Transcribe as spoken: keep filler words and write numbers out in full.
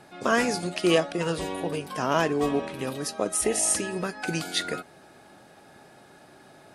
mais do que apenas um comentário ou uma opinião, mas pode ser sim uma crítica.